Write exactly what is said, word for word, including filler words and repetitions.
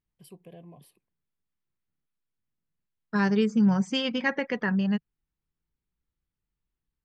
súper hermoso. Padrísimo. Sí, fíjate que también